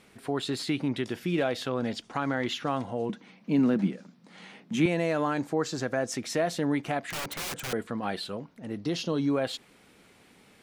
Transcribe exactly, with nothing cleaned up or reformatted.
forces seeking to defeat ISIL in its primary stronghold in Libya. G N A-aligned forces have had success in recapturing territory from ISIL, and additional U S